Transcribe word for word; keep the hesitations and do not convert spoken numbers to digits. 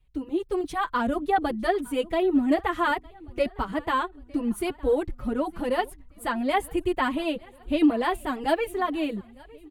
तुम्ही तुमच्या आरोग्याबद्दल जे काही म्हणत आहात ते पाहता तुमचे पोट खरोखरच चांगल्या स्थितीत आहे हे मला सांगावेच लागेल.